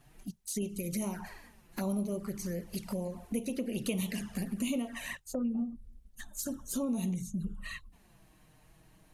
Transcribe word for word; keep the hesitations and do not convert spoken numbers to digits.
ついて、じゃあ青の洞窟行こうで結局行けなかったみたいな、そういうそそうなんですよ。